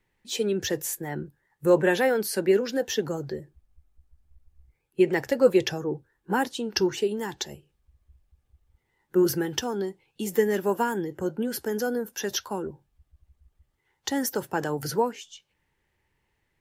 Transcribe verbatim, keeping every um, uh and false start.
się nim przed snem, wyobrażając sobie różne przygody. Jednak tego wieczoru Marcin czuł się inaczej. Był zmęczony i zdenerwowany po dniu spędzonym w przedszkolu. Często wpadał w złość